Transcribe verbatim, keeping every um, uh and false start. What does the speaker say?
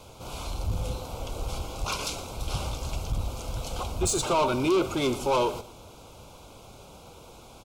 This is called a neoprene float.